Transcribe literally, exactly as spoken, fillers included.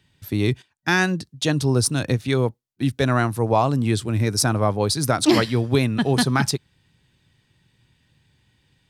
for you. And gentle listener, if you're, you've been around for a while and you just want to hear the sound of our voices, that's great. You'll win automatic.